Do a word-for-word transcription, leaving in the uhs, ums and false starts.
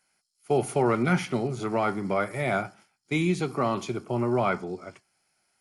For foreign nationals arriving by air, these are granted upon arrival at